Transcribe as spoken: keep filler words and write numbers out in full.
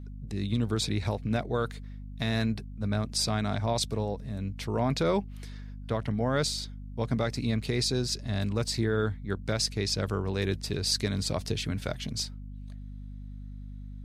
the University Health Network, and the Mount Sinai Hospital in Toronto. Doctor Morris, welcome back to E M Cases, and let's hear your best case ever related to skin and soft tissue infections.